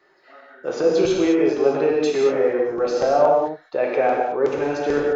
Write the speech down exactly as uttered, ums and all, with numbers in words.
The sensor suite is limited to a Racel, DECAP, Bridgemaster,